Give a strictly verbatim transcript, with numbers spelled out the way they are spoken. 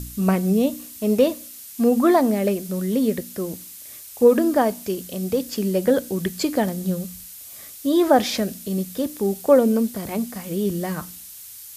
മഞ്ഞ് എൻ്റെ മുകുളങ്ങളെ നുള്ളിയെടുത്തു. കൊടുങ്കാറ്റ് എൻ്റെ ചില്ലകൾ ഒടിച്ചു കളഞ്ഞു. ഈ വർഷം എനിക്ക് പൂക്കളൊന്നും തരാൻ കഴിയില്ല.